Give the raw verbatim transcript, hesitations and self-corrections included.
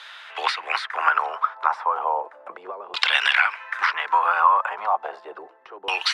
Spôsobom spomenul na svojho bývalého trénera, už nebohého Emila Bezdedu, čo bol